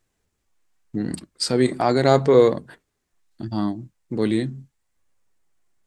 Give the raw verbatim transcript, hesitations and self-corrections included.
हम्म, सभी अगर आप, हाँ बोलिए।